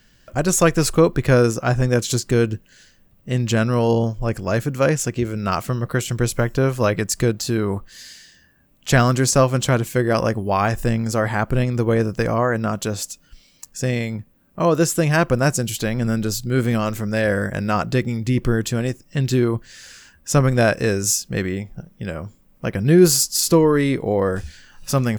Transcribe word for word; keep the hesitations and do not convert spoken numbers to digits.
I just like this quote because I think that's just good in general, like life advice, like even not from a Christian perspective. Like it's good to challenge yourself and try to figure out like why things are happening the way that they are, and not just saying, oh, this thing happened, that's interesting, and then just moving on from there and not digging deeper to any into something that is maybe, you know, like a news story or something